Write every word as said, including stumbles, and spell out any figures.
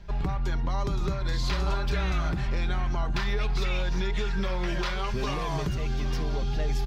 Popping ballers of that Sean John, and all my real blood niggas know where I'm from. Let me take you to a place